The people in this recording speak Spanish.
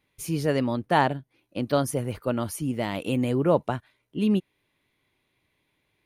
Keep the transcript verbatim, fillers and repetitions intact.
silla de montar, entonces desconocida en Europa, limitaba